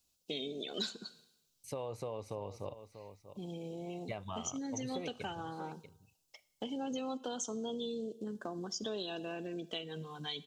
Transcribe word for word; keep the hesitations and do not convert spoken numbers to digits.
ていいんよな。そうそうそうそうそうそう。へえ。いやまあ私の地元か。私の地元はそんなになんか面白いあるあるみたいなのはない